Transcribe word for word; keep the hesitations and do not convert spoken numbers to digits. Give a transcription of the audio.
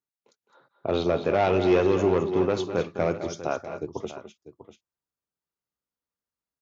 Als laterals hi ha dues obertures per cada costat, que corresponen.